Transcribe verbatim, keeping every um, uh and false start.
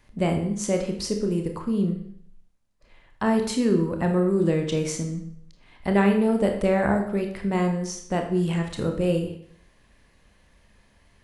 Then said Hypsipyle the queen, I too am a ruler, Jason, and I know that there are great commands that we have to obey.